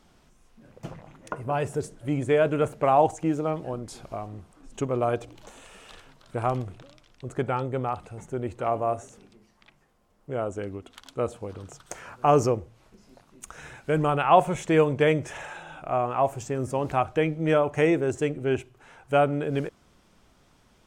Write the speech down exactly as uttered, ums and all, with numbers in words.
Ich weiß, dass, wie sehr du das brauchst, Gisela, und ähm, es tut mir leid. Wir haben uns Gedanken gemacht, dass du nicht da warst. Ja, sehr gut. Das freut uns. Also, wenn man an Auferstehung denkt, äh, Auferstehungssonntag, denken wir, okay, wir, singen, wir werden in dem